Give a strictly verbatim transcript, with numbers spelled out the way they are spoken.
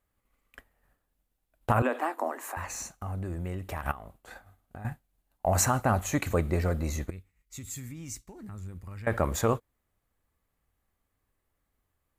Par le temps qu'on le fasse, en deux mille quarante, hein, on s'entend-tu qu'il va être déjà désuet? Si tu ne vises pas dans un projet comme ça,